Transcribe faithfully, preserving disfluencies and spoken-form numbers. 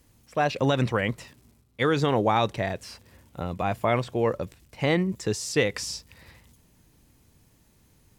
slash eleventh ranked Arizona Wildcats uh, by a final score of ten to six.